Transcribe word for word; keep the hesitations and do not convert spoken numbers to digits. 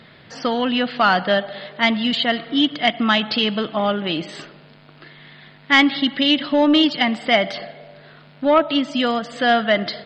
soul your father, and you shall eat at my table always." And he paid homage and said, "What is your servant